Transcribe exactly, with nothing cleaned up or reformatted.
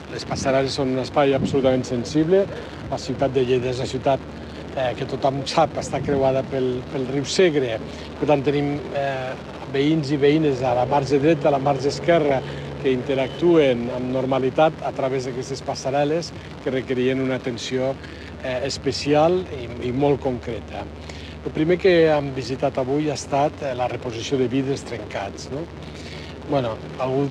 Les passarel·les són un espai absolutament sensible. La ciutat de Lleida és una ciutat eh, que tothom sap està creuada pel, pel riu Segre. Per tant, tenim eh, veïns i veïnes a la marge dreta, a la marge esquerra, que interactuen amb normalitat a través d'aquestes passarel·les que requerien una atenció eh, especial i, i molt concreta. El primer que hem visitat avui ha estat la reposició de vidres trencats. No? Bueno, algú